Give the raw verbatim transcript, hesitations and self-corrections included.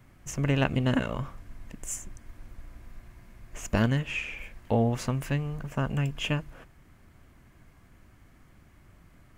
Somebody let me know if it's Spanish or something of that nature.